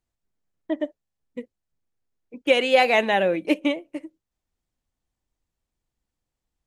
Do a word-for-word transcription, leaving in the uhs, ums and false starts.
Quería ganar hoy.